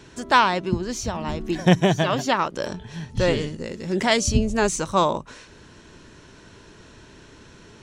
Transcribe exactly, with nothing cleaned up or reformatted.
是大来宾，我是小来宾，小小的，对对对，很开心那时候。